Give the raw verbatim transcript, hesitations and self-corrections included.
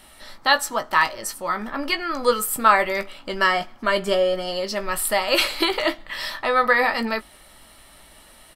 That's what that is for. I'm getting a little smarter in my, my day and age, I must say. I remember in my